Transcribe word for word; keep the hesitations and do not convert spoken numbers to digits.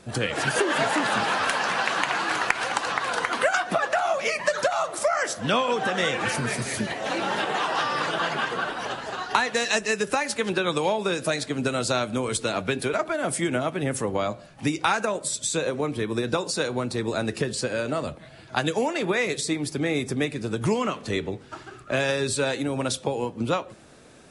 Okay. Grandpa, no! Eat the dog first! No, Timmy. I, the, the Thanksgiving dinner, though, all the Thanksgiving dinners I've noticed that I've been to, and I've been to a few now, I've been here for a while, the adults sit at one table, the adults sit at one table, and the kids sit at another. And the only way, it seems to me, to make it to the grown-up table is, uh, you know, when a spot opens up.